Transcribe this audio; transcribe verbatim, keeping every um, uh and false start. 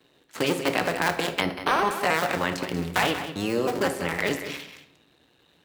please pick up a copy. And also, I want to invite you listeners